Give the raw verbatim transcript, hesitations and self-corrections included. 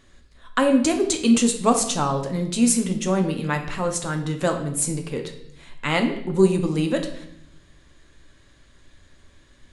I endeavoured to interest Rothschild and induce him to join me in my Palestine Development Syndicate. And, will you believe it,